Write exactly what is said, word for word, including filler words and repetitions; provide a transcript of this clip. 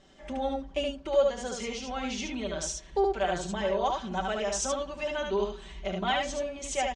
atuam em todas as regiões de Minas. O prazo maior na avaliação do governador é mais uma iniciativa